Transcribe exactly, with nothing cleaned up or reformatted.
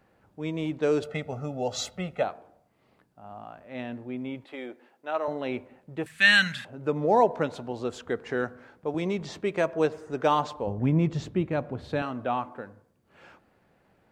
We need those people who will speak up. Uh, and we need to not only defend the moral principles of Scripture, but we need to speak up with the gospel. We need to speak up with sound doctrine.